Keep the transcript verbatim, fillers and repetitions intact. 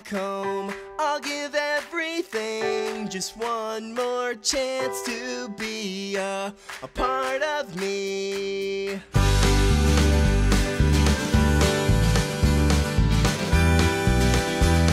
home. I'll give everything, just one more chance to be a, a part of me.